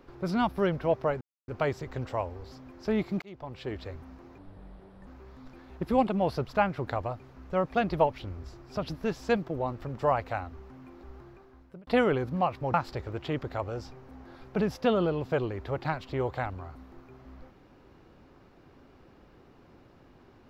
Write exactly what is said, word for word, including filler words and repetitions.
There's enough room to operate the basic controls, so you can keep on shooting. If you want a more substantial cover, there are plenty of options, such as this simple one from Drycan. The material is much more elastic of the cheaper covers, but it's still a little fiddly to attach to your camera.